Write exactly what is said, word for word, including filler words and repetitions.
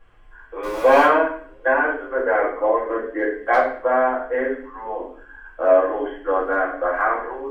و نظم در کار و دقت و علم رو رشد دادن و هر روز